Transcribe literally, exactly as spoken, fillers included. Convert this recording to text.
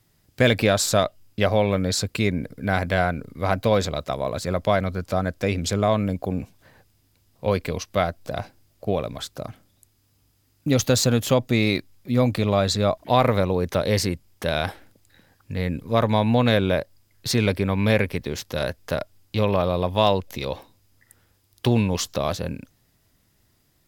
Belgiassa ja Hollannissakin nähdään vähän toisella tavalla. Siellä painotetaan, että ihmisellä on niin kuin oikeus päättää kuolemastaan. Jos tässä nyt sopii jonkinlaisia arveluita esittää, niin varmaan monelle silläkin on merkitystä, että jollain lailla valtio tunnustaa sen